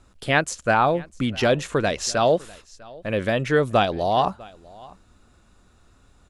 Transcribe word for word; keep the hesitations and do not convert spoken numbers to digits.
Canst thou be judge for thyself, an avenger of thy law?